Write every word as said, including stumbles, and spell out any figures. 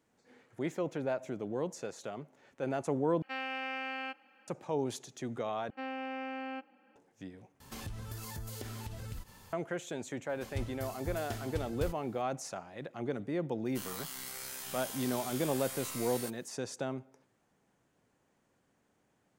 If we filter that through the world system, then that's a world opposed to God view. Some Christians who try to think, you know, I'm gonna, I'm gonna live on God's side, I'm gonna be a believer, but, you know, I'm gonna let this world and its system